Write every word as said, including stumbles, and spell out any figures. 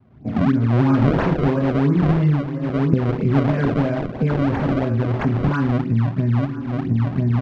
you know, you want to put people whatever reason, you know, it is better to able to somebody to plan and, and, and, and